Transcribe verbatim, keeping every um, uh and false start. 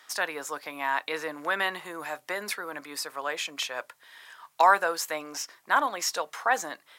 study is looking at is in women who have been through an abusive relationship. Are those things not only still present,